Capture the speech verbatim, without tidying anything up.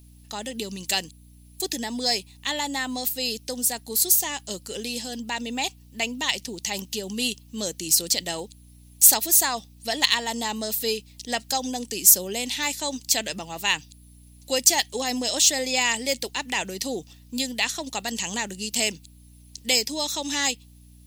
có được điều mình cần. Phút thứ năm mươi, Alana Murphy tung ra cú sút xa ở cự ly hơn ba mươi mét, đánh bại thủ thành Kiều My mở tỷ số trận đấu. sáu phút sau, vẫn là Alana Murphy lập công nâng tỷ số lên hai không cho đội bóng áo vàng. Cuối trận, u hai mươi Australia liên tục áp đảo đối thủ nhưng đã không có bàn thắng nào được ghi thêm. Để thua không hai,